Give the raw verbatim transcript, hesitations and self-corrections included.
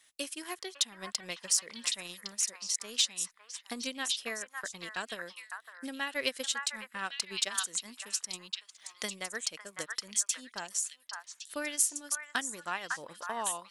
If you have determined to make a certain train from a certain station, and do not care for any other, no matter if it should turn out to be just as interesting, then never take a Lipton's tea bus, for it is the most unreliable of all.